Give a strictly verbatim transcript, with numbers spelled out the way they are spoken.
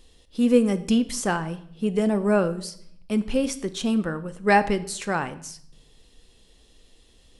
Heaving a deep sigh, he then arose and paced the chamber with rapid strides.